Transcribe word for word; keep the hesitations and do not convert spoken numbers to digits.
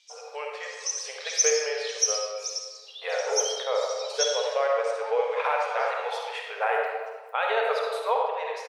Cool Titel, so ein bisschen Clickbait-mäßig und dann. Ja, das ist krass. Ich muss erst mal fragen, was der Wolf. Hart, Daniel muss mich beleidigen. Ah ja, das guckst du auch demnächst.